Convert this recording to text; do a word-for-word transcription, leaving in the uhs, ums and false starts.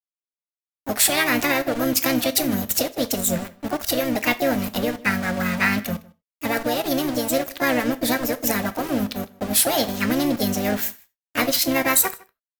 Okushwera abantu abarikuruga omu kika nikyo kimwe tikirikwikirizibwa nk'okukiri omu bika byona eby'obuhangwa bw'abantu. Abagwire baine emigenzo erikutwarwamu okujaguza okuzaalwa kw'omuntu, obushwere hamwe n'emigenzo y'orufu. Abaishiki nibabaasa